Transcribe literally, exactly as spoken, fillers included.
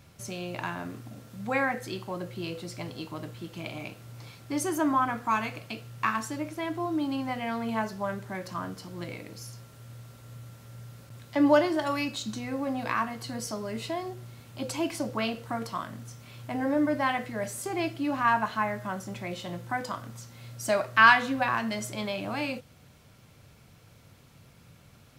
See, um, where it's equal, the pH is going to equal the pKa. This is a monoprotic acid example, meaning that it only has one proton to lose. And what does OH do when you add it to a solution? It takes away protons. And remember that if you're acidic, you have a higher concentration of protons. So as you add this N A O H,